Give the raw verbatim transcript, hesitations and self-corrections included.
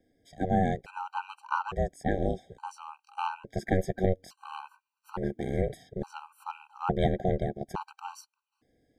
Aber genau damit arbeitet es ja auch. Also ähm, das Ganze kommt äh, von der Band, also von Robbie kommt der Platypus.